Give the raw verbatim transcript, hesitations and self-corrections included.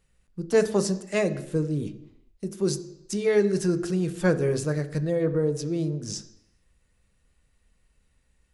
But that wasn't egg, Philly. It was dear little clean feathers like a canary bird's wings.